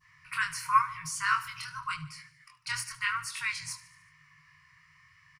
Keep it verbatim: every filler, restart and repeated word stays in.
transform himself into the wind, just to demonstrate his